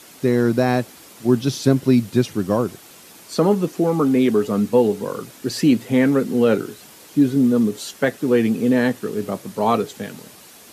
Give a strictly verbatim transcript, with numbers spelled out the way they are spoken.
there that were just simply disregarded. Some of the former neighbors on Boulevard received handwritten letters accusing them of speculating inaccurately about the Broaddus family.